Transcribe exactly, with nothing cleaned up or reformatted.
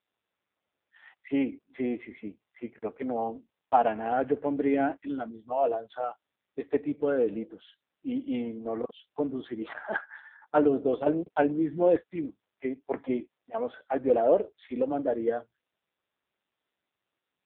Sí, sí, sí, sí, sí, creo que no, para nada yo pondría en la misma balanza este tipo de delitos y, y no los conduciría a los dos al, al mismo destino, ¿sí? Porque, digamos, al violador sí lo mandaría